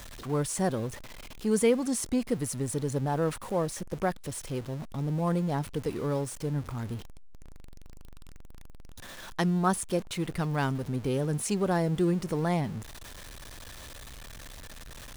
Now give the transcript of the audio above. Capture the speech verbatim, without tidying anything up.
were settled, he was able to speak of his visit as a matter of course at the breakfast table on the morning after the Earl's dinner party. "I must get you to come round with me, Dale, and see what I am doing to the land."